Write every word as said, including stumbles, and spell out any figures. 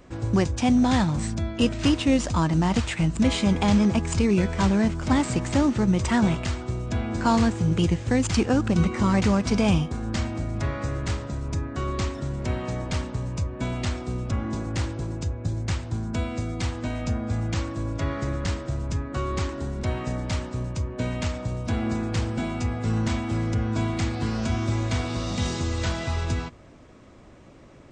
With ten miles, it features automatic transmission and an exterior color of classic silver metallic. Call us and be the first to open the car door today.